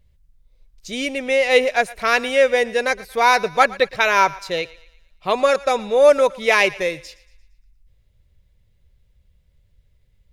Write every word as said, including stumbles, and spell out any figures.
चीनमे एहि स्थानीय व्यंजनक स्वाद बड्ड खराब छैक। हमर तऽ मोन ओकियाइत अछि।